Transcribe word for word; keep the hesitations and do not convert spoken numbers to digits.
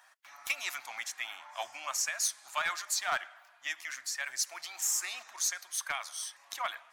Quem eventualmente tem algum acesso vai ao judiciário. E aí o que o judiciário responde em cem por cento dos casos? Que olha,